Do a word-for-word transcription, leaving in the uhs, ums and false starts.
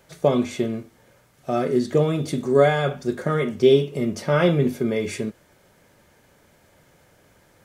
function uh, is going to grab the current date and time information